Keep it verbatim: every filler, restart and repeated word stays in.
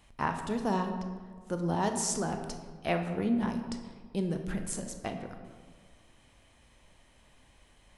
After that, the lads slept every night in the princess' bedroom.